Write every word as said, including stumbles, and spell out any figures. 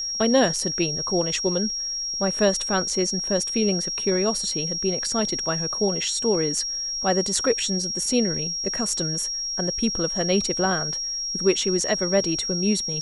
My nurse had been a Cornish woman. My first fancies and first feelings of curiosity had been excited by her Cornish stories, by the descriptions of the scenery, the customs, and the people of her native land, with which she was ever ready to amuse me.